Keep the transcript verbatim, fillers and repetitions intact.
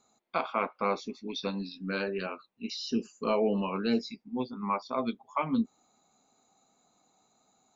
Axaṭer s ufus anezmar i aɣ-issufeɣ Umeɣlal si tmurt n Maṣer deg uxxam n Ṭṭaq.